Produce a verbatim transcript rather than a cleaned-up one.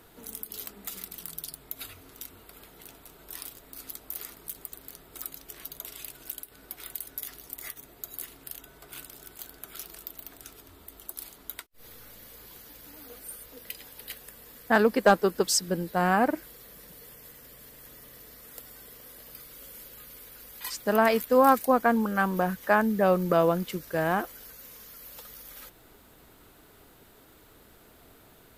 Lalu kita tutup sebentar. Setelah itu aku akan menambahkan daun bawang juga.